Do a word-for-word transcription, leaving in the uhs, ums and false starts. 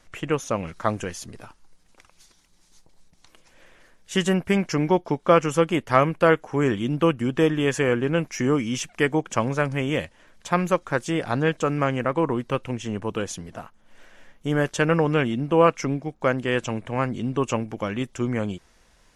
필요성을 강조했습니다. 시진핑 중국 국가주석이 다음 달 구일 인도 뉴델리에서 열리는 주요 이십 개국 정상회의에 참석하지 않을 전망이라고 로이터 통신이 보도했습니다. 이 매체는 오늘 인도와 중국 관계에 정통한 인도 정부 관리 두 명이